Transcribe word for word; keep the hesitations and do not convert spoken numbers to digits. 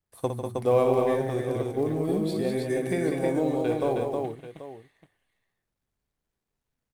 خط خط لو هو بياخد التليفون ويمشي يعني دقيقتين الموضوع مش هيطول.